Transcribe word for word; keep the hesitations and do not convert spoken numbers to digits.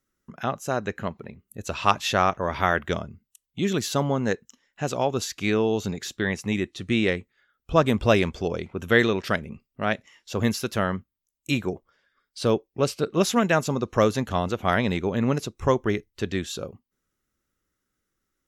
from outside the company. It's a hot shot or a hired gun, usually someone that has all the skills and experience needed to be a plug-and-play employee with very little training, right? So hence the term Eagle. So let's let's run down some of the pros and cons of hiring an Eagle and when it's appropriate to do so.